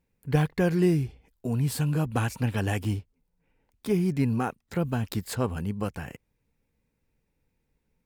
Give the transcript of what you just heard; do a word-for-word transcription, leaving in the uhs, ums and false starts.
डाक्टरले उनीसँग बाँच्नका लागि केही दिन मात्र बाँकी छ भनी बताए।